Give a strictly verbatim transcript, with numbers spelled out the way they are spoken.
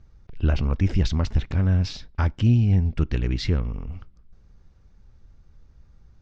Las noticias más cercanas aquí en tu televisión.